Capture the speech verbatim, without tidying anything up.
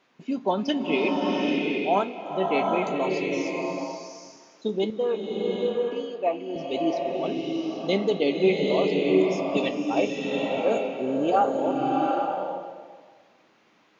If you concentrate on the deadweight losses, so when the T value is very small, then the deadweight loss is given by the area of